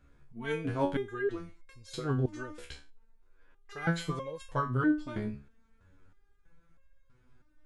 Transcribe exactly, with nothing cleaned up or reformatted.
Wind helping greatly. Considerable drift. Tracks for the most part very plain.